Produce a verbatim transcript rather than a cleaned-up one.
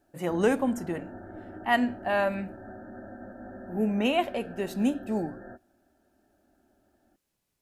Het is heel leuk om te doen. En um, hoe meer ik dus niet doe